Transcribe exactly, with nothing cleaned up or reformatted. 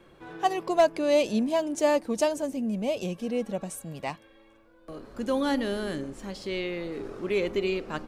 하늘꿈학교의 임향자 교장 선생님의 얘기를 들어봤습니다. 그동안은 사실 우리 애들이 밖